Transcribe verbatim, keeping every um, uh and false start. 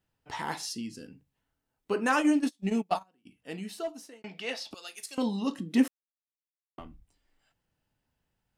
past season. But now you're in this new body, and you still have the same gifts, but like it's gonna look different.